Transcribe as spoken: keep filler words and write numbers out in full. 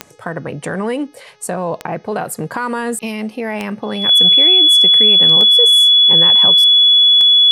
part of my journaling. So I pulled out some commas, and here I am pulling out some periods to create an ellipsis, and that helps